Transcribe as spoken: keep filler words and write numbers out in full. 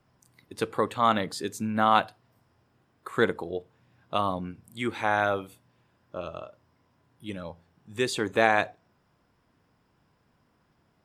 it's a protonics. It's not critical. Um, you have, uh, you know, this or that